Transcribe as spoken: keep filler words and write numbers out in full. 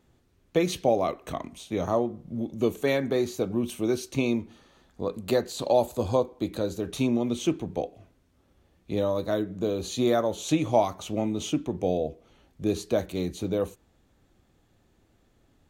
baseball outcomes. You know, how the fan base that roots for this team gets off the hook because their team won the Super Bowl. You know, like I, the Seattle Seahawks won the Super Bowl this decade, so they're